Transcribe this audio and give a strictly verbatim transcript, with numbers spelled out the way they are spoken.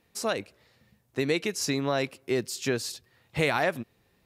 It's like they make it seem like it's just, hey, I have